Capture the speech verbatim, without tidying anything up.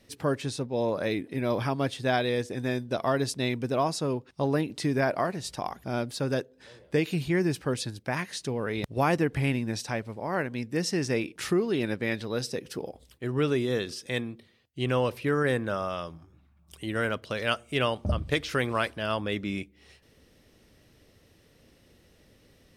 it's purchasable, a you know how much that is, and then the artist name, but then also a link to that artist talk, um, so that they can hear this person's backstory, why they're painting this type of art. I mean, this is a truly an evangelistic tool. It really is, and you know, if you're in um, you're in a place, you know, I'm picturing right now maybe